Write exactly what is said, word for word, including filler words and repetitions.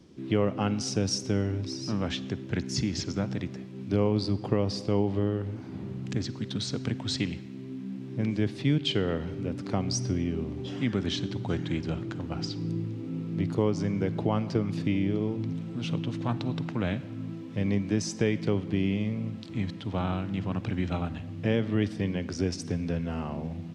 Your ancestors, вашите предци, създателите, those who crossed over, тези, които са прекусили, and the future that comes to you, и бъдещето, което идва към вас. Because in the quantum field, защото в квантовото поле, and in this state of being, и в това ниво на пребиваване, everything exists in the now.